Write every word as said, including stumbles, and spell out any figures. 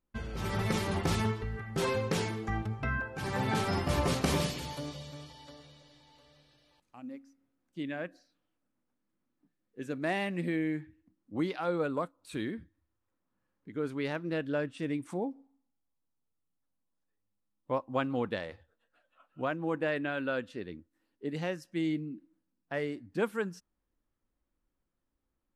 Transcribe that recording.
Our next keynote is a man who we owe a lot to because we haven't had load shedding for well, one more day. One more day, no load shedding. It has been a difference